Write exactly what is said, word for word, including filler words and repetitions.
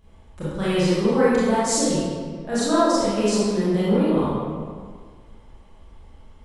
The plains of glory to that city, as well as to Hazleton and Ben Remo.